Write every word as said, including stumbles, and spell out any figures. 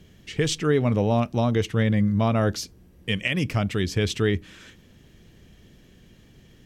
history, one of the long, longest reigning monarchs in any country's history.